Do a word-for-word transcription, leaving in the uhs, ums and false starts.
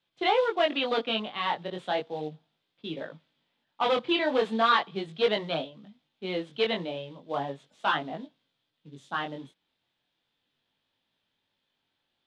Today we're going to be looking at the disciple Peter. Although Peter was not his given name, his given name was Simon. He was Simon's